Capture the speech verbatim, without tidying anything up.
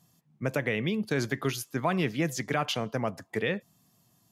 Metagaming to jest wykorzystywanie wiedzy gracza na temat gry